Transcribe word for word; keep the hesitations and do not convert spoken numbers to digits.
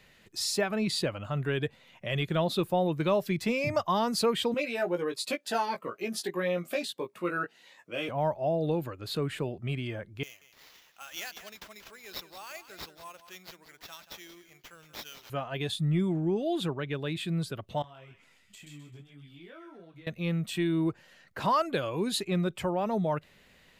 seventy-seven hundred. And you can also follow the Golfi team on social media, whether it's TikTok or Instagram, Facebook, Twitter. They are all over the social media game. Uh, yeah, twenty twenty-three has arrived. There's a lot of things that we're going to talk to in terms of, uh, I guess, new rules or regulations that apply to the new year. We'll get into condos in the Toronto market.